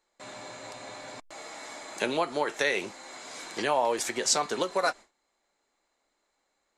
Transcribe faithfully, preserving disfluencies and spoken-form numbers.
And one more thing, you know, I always forget something. Look what I